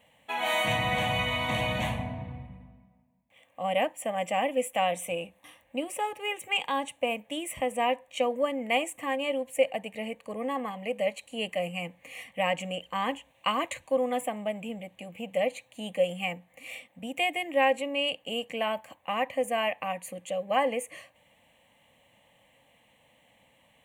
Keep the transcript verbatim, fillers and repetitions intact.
और अब समाचार विस्तार से। न्यू साउथ वेल्स में आज पैंतीस हजार चौवन नए स्थानीय रूप से अधिग्रहित कोरोना मामले दर्ज किए गए हैं। राज्य में आज आठ कोरोना संबंधी मृत्यु भी दर्ज की गई हैं। बीते दिन राज्य में एक लाख आठ हजार आठ सौ चौवालीस